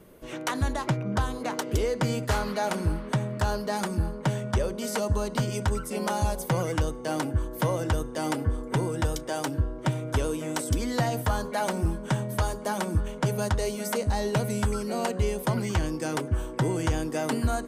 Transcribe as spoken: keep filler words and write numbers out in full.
Another banger. Baby, calm down, calm down. Yo, this your body, it puts in my heart for lockdown, for lockdown, oh lockdown. Yo, you sweet life, phantom, phantom. If I tell you say I love you, no day for me, young girl, oh young girl. Not